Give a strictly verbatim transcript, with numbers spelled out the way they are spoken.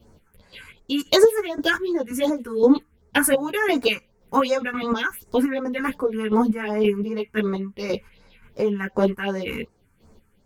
Y esas serían todas mis noticias del Tudum. Aseguro de que hoy habrá más. Posiblemente las colguemos ya en, directamente en la cuenta de,